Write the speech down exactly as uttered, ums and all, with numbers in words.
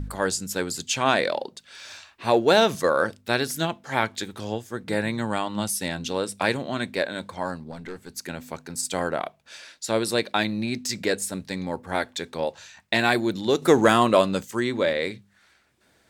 car since I was a child. However, that is not practical for getting around Los Angeles. I don't want to get in a car and wonder if it's going to fucking start up. So I was like, I need to get something more practical. And I would look around on the freeway